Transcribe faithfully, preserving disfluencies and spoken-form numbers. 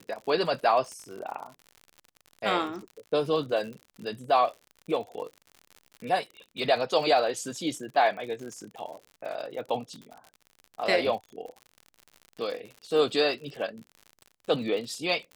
这样不会这么早死啊。嗯，所以说人人知道用火，你看有两个重要的石器时代嘛，一个是石头，呃，要供给嘛，然后再用火。对，所以我觉得你可能更原始，因为